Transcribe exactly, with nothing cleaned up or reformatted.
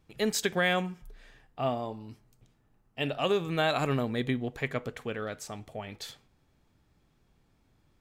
Instagram. Um, and other than that, I don't know, maybe we'll pick up a Twitter at some point.